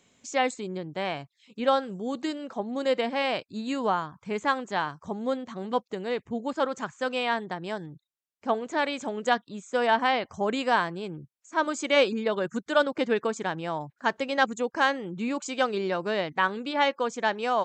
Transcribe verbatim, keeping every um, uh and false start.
시할 수 있는데 이런 모든 검문에 대해 이유와 대상자, 검문 방법 등을 보고서로 작성해야 한다면 경찰이 정작 있어야 할 거리가 아닌 사무실의 인력을 붙들어 놓게 될 것이라며 가뜩이나 부족한 뉴욕시경 인력을 낭비할 것이라며